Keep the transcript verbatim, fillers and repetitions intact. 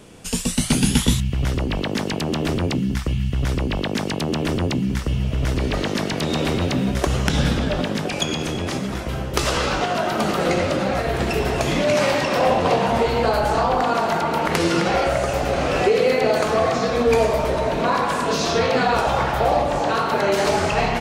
Max Schwenger.